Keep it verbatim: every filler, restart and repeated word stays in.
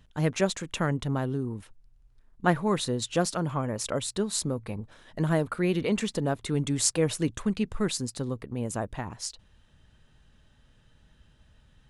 I have just returned to my Louvre. My horses, just unharnessed, are still smoking, and I have created interest enough to induce scarcely twenty persons to look at me as I passed.